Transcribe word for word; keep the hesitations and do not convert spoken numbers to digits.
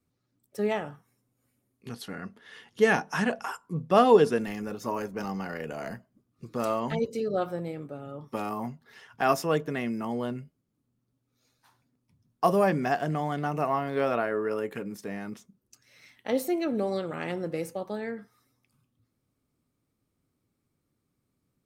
So yeah. That's fair. Yeah, I don't, uh, Bo is a name that has always been on my radar. Bo. I do love the name Bo. Bo. I also like the name Nolan. Although I met a Nolan not that long ago that I really couldn't stand. I just think of Nolan Ryan, the baseball player.